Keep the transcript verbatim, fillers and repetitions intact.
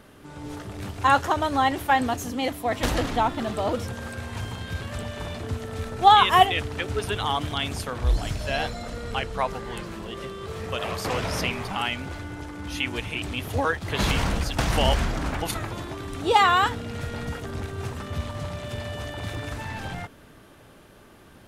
I'll come online and find Mux has made a fortress that's dock in a boat. Well, if, I if it was an online server like that, I probably would. But also at the same time, she would hate me for it because she was involved. Yeah.